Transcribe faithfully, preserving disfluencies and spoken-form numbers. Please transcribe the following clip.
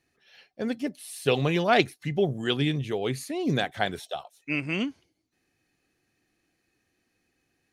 And it gets so many likes. People really enjoy seeing that kind of stuff. Mm-hmm.